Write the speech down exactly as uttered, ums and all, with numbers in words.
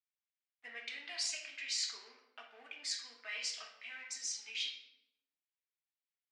The Madunda Secondary School, a boarding school based on parents' initiative.